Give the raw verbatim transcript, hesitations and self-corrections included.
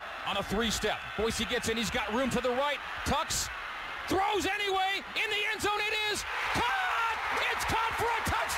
On a three-step, Boise gets in, he's got room to the right, tucks, throws anyway, in the end zone it is, caught! It's caught for a touchdown!